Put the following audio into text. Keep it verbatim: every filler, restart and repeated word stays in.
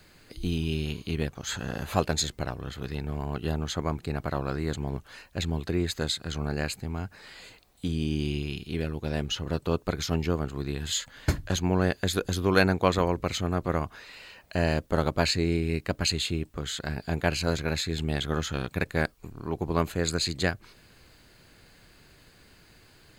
I, i bé, doncs, eh, falten ses paraules, vull dir, no, ja no sabem quina paraula dir, és molt, és molt trist, és, és una llàstima, i, i bé, el que dèiem, sobretot perquè són joves, vull dir, és, és, molt, és, és dolent en qualsevol persona, però, eh, però que passi, que passi així, doncs, eh, encara la desgràcia és més grossa. Crec que el que podem fer és desitjar